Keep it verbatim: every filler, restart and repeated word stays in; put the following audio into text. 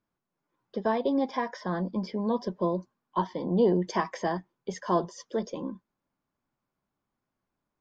Dividing a taxon into multiple, often new taxa is called splitting.